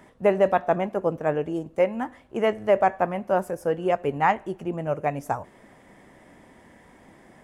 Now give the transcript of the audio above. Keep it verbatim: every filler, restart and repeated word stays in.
del Departamento de Contraloría Interna y del Departamento de Asesoría Penal y Crimen Organizado.